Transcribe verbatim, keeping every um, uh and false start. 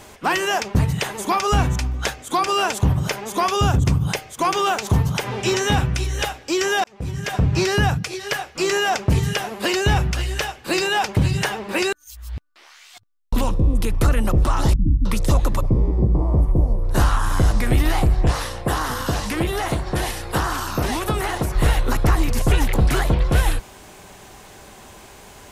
Light it up. Squabble up. Squabble up. Squabble up. Squabble up. Eat it up. Eat it up. Eat it up. Eat it up. Eat it up. Eat it up. Clean it up. Clean it up. Clean it up. Clean it up. Clean it up. Look, get put in a box. Be talk about. Ah, give me that. Ah, give me that. Ah, move them hips like I need to see you play.